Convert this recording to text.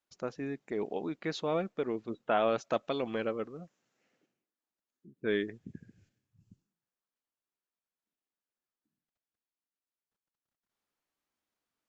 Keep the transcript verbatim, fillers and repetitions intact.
Está así de que, uy, qué suave, pero pues está, está palomera, ¿verdad? Sí.